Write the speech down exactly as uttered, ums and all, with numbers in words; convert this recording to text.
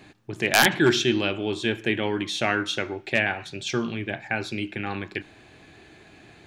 with the accuracy level as if they'd already sired several calves, and certainly that has an economic advantage.